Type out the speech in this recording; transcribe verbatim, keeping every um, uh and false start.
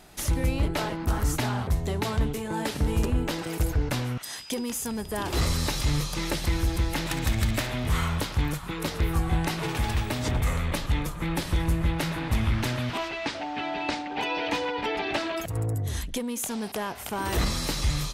Scream like my style, they wanna be like me. Give me some of that. Give me some of that fire.